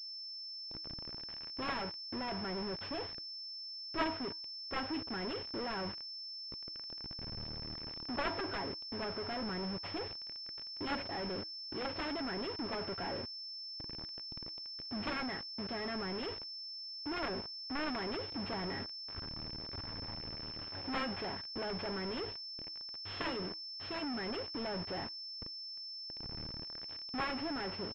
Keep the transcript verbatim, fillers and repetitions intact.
লাভ লাভ মানে হচ্ছে profit, profit মানে লাভ। গতকাল গতকাল মানে হচ্ছে ইয়েস্টারডে, ইয়েস্টারডে মানে গতকাল। জানা জানা মানে নো, নো মানে জানা। লজ্জা লজ্জা মানে শেম, শেম মানে লজ্জা। মাঝে মাঝে